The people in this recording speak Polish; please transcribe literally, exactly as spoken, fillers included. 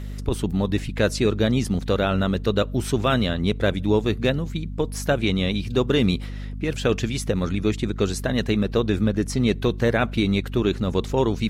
Sposób modyfikacji organizmów to realna metoda usuwania nieprawidłowych genów i podstawienia ich dobrymi. Pierwsze oczywiste możliwości wykorzystania tej metody w medycynie to terapie niektórych nowotworów i